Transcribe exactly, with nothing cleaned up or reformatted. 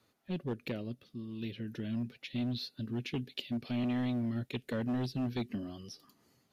Edward Gallup later drowned, but James and Richard became pioneering market gardeners and vignerons.